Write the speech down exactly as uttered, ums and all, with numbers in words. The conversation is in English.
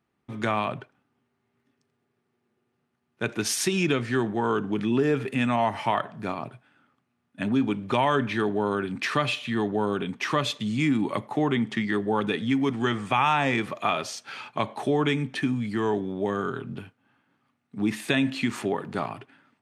of God, that the seed of your word would live in our heart, God, and we would guard your word and trust your word and trust you according to your word, that you would revive us according to your word. We thank you for it, God.